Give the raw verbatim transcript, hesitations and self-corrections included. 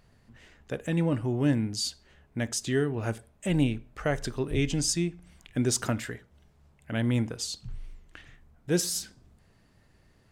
that anyone who wins next year will have any practical agency in this country. And I mean this. This